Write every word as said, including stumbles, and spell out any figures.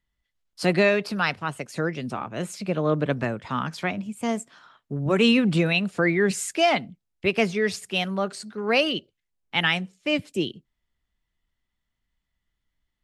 So I go to my plastic surgeon's office to get a little bit of Botox, right? And he says, what are you doing for your skin? Because your skin looks great. And I'm fifty.